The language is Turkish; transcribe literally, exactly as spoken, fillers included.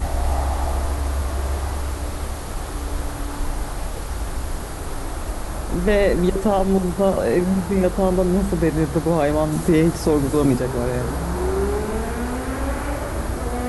Ve yatağımızda, evimizin yatağında nasıl belirdi bu hayvan diye hiç sorgulamayacaklar yani.